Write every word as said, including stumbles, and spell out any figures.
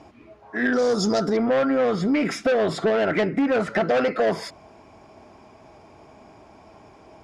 los matrimonios mixtos con argentinos católicos